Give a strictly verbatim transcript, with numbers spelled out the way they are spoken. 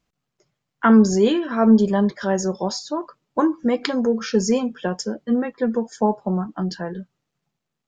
Am See haben die Landkreise Rostock und Mecklenburgische Seenplatte in Mecklenburg-Vorpommern Anteile.